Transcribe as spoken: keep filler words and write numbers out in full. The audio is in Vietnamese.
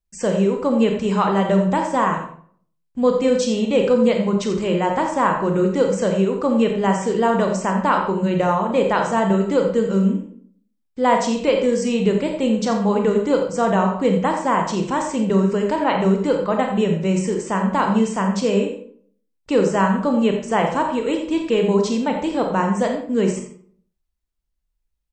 Sở hữu công nghiệp thì họ là đồng tác giả. Một tiêu chí để công nhận một chủ thể là tác giả của đối tượng sở hữu công nghiệp là sự lao động sáng tạo của người đó để tạo ra đối tượng tương ứng. Là trí tuệ tư duy được kết tinh trong mỗi đối tượng, do đó quyền tác giả chỉ phát sinh đối với các loại đối tượng có đặc điểm về sự sáng tạo như sáng chế, kiểu dáng công nghiệp, giải pháp hữu ích, thiết kế bố trí mạch tích hợp bán dẫn, người